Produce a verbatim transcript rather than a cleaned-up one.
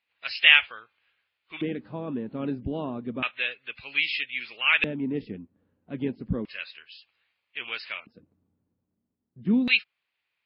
a staffer who made a comment on his blog about the, the police should use live ammunition against the protesters in Wisconsin. Duly